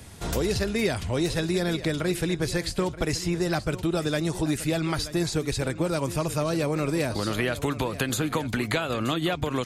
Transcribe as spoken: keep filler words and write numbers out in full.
Hoy es el día, hoy es el día en el que el rey Felipe sexto preside la apertura del año judicial más tenso que se recuerda. Gonzalo Zavalla, buenos días. Buenos días, Pulpo. Tenso y complicado, no ya por los